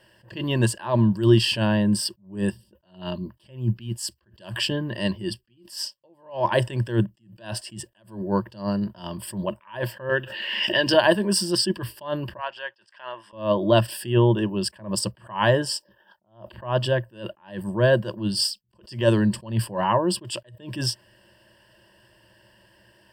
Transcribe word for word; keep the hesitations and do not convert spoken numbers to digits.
opinion, this album really shines with um, Kenny Beats' production and his beats. Overall, I think they're the best he's ever worked on um, from what I've heard. And uh, I think this is a super fun project. It's kind of uh, left field. It was kind of a surprise uh, project that I've read that was put together in twenty-four hours, which I think is